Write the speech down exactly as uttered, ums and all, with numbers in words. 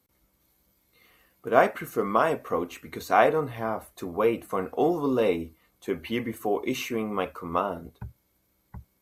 But I prefer my approach because I don't have to wait for an overlay to appear before issuing my command.